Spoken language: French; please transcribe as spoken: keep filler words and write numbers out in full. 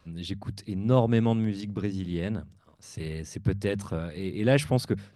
J'écoute énormément de musique brésilienne. C'est c'est peut-être... euh, Et, et là, je pense que